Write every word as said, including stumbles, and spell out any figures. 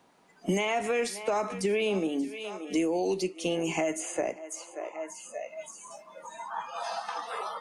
Never stop dreaming, the old king had said.